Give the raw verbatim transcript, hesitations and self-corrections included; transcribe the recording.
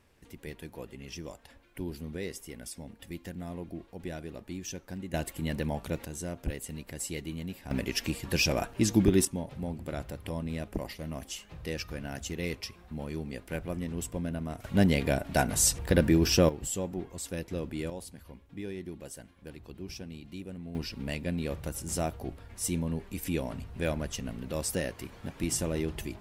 petoj godini života. Tužnu vest je na svom Twitter nalogu objavila bivša kandidatkinja demokrata za predsjednika Sjedinjenih Američkih Država. Izgubili smo mog brata Tonija prošle noći. Teško je naći reči. Moj um je preplavljen uspomenama na njega danas. Kada bi ušao u sobu, osvetleo bi je osmehom. Bio je ljubazan, velikodušan i divan muž Megan i otac Zaku, Simonu i Fioni. Veoma će nam nedostajati, napisala je u tweetu.